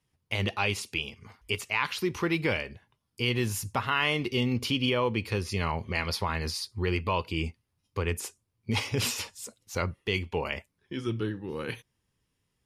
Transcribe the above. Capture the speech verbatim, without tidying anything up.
and Ice Beam. It's actually pretty good. It is behind in T D O because, you know, Mamoswine is really bulky, but it's, it's, it's a big boy. He's a big boy.